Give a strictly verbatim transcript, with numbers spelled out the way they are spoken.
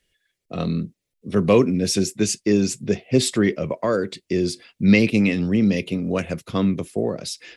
um, verboten. This is this is the history of art, is making and remaking what have come before us.